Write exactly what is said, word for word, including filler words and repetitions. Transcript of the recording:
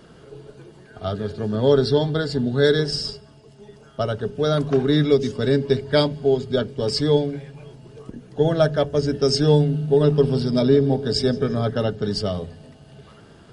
a nuestros mejores hombres y mujeres para que puedan cubrir los diferentes campos de actuación con la capacitación, con el profesionalismo que siempre nos ha caracterizado.